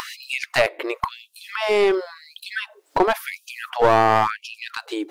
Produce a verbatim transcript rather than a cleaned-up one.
il tecnico, come, come, come fai la tua giornata tipo?